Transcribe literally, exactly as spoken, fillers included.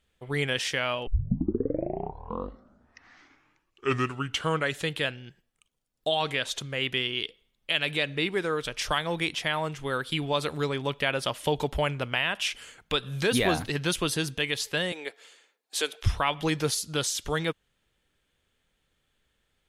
arena show. And then returned, I think, in August, maybe. And again, maybe there was a Triangle Gate challenge where he wasn't really looked at as a focal point of the match. But this yeah. was this was his biggest thing since probably the, the spring of